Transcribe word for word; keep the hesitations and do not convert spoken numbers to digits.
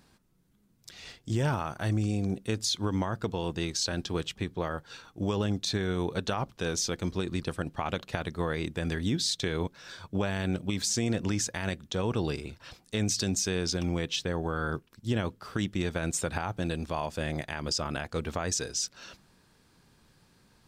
Yeah, I mean, it's remarkable the extent to which people are willing to adopt this, a completely different product category than they're used to, when we've seen, at least anecdotally, instances in which there were, you know, creepy events that happened involving Amazon Echo devices.